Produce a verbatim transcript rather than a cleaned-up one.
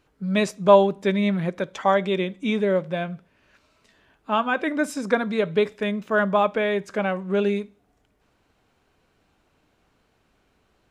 Missed both, didn't even hit the target in either of them. Um, I think this is going to be a big thing for Mbappe. It's going to really